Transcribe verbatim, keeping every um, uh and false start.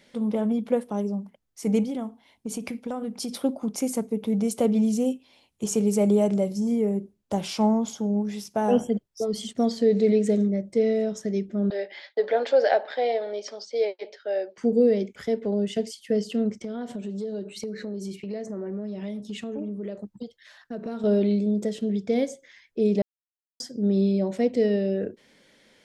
de mon permis, il pleuve, par exemple. C'est débile, hein, mais c'est que plein de petits trucs où, tu sais, ça peut te déstabiliser, et c'est les aléas de la vie, euh, ta chance, ou je sais Ouais, pas. ça dépend aussi, je pense, de l'examinateur, ça dépend de, de plein de choses. Après, on est censé être euh, pour eux, être prêt pour chaque situation, et cetera. Enfin, je veux dire, tu sais où sont les essuie-glaces, normalement, il n'y a rien qui change au niveau de la conduite, à part euh, les limitations de vitesse et la... Mais en fait, euh,